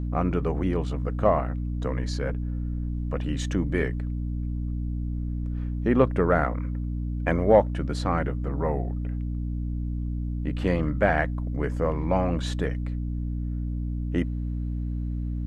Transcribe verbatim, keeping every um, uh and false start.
"Under the wheels of the car," Tony said. "But he's too big." He looked around and walked to the side of the road. He came back with a long stick. He